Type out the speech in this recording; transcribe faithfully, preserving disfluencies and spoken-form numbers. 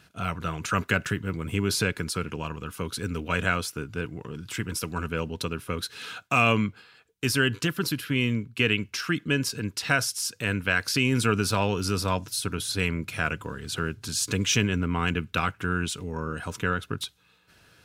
Uh, Donald Trump got treatment when he was sick, and so did a lot of other folks in the White House, that, that were the treatments that weren't available to other folks. Um, is there a difference between getting treatments and tests and vaccines, or this all is this all sort of same category? Is there a distinction in the mind of doctors or healthcare experts?